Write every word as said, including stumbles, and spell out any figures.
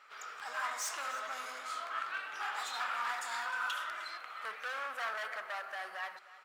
And how the scale is. That's what I wanted to have. The things I like about that gadget